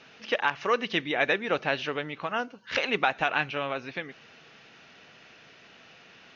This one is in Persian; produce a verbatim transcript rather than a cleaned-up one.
که افرادی که بیادبی را تجربه میکنند خیلی بدتر انجام وظیفه میکنند.